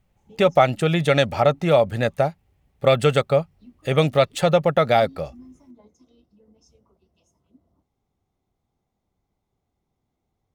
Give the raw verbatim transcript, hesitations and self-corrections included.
ଆଦିତ୍ୟ ପାଞ୍ଚୋଲି ଜଣେ ଭାରତୀୟ ଅଭିନେତା, ପ୍ରଯୋଜକ ଏବଂ ପ୍ରଚ୍ଛଦପଟ ଗାୟକ ।